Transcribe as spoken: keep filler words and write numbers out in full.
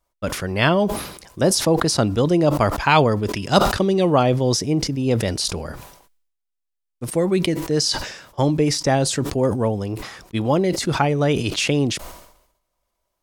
But for now, let's focus on building up our power with the upcoming arrivals into the event store. Before we get this home base status report rolling, we wanted to highlight a change